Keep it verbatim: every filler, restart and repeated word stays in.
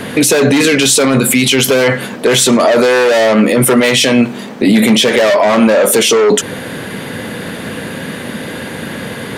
Like I said, these are just some of the features there. There's some other um, information that you can check out on the official